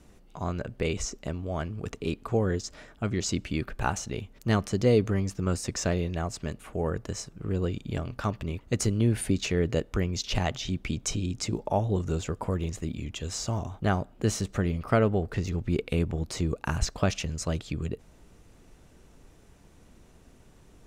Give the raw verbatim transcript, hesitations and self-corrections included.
on the base M one with eight cores of your C P U capacity. Now today brings the most exciting announcement for this really young company. It's a new feature that brings ChatGPT to all of those recordings that you just saw. Now this is pretty incredible because you'll be able to ask questions like you would